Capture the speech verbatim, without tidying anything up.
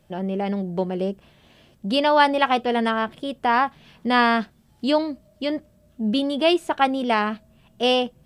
nila nung bumalik. Ginawa nila kahit wala nakakita na yung, yung binigay sa kanila, eh,